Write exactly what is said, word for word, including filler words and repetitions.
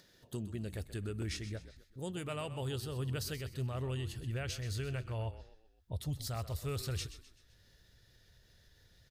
Tudunk mind a kettőből bőséggel. Gondolj bele abba, hogy, az, hogy beszélgettünk már róla, hogy egy versenyzőnek a, a cuccát, a felszerelés